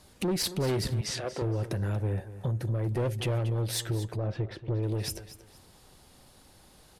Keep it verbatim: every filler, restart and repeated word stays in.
Please place Misato Watanabe onto my Def Jam Old School Classics playlist.